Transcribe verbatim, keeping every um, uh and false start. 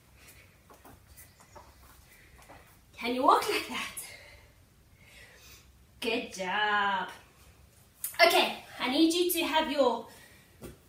Can you walk like that? Good job. Okay, I need you to have your